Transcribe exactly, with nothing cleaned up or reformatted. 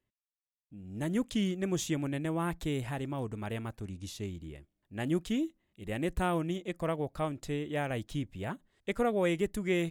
Nanyuki nĩ mũciĩ mũnene wake harĩ maũndũ marĩa matũrigicĩirie. Nanyuki ĩrĩa nĩ taũni ĩkoragwo kaunti ya Laikipia ĩkoragwo ĩgĩtugĩ